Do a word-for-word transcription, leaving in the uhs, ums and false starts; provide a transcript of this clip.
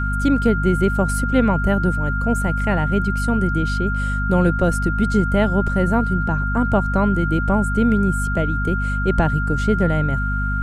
estime que des efforts supplémentaires devront être consacrés à la réduction des déchets, dont le poste budgétaire représente une part importante des dépenses des municipalités et par ricochet de la M R C.